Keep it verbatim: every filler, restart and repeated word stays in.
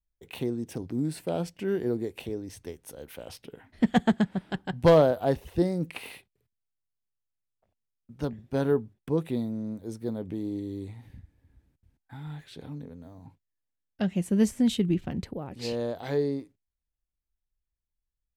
Kaylee to lose faster, it'll get Kaylee stateside faster. But I think the better booking is going to be... Oh, actually, I don't even know. Okay, so this one should be fun to watch. Yeah, I...